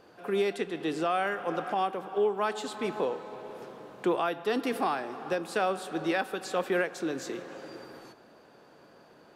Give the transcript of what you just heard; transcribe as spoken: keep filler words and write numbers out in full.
created a desire on the part of all righteous people to identify themselves with the efforts of Your Excellency.